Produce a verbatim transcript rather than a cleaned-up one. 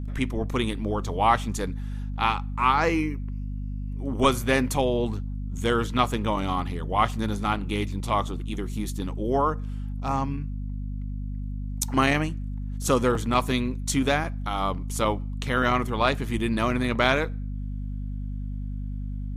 people were putting it more to Washington. Uh, I was then told there's nothing going on here. Washington is not engaged in talks with either Houston or um, Miami. So there's nothing to that. Um, so carry on with your life if you didn't know anything about it.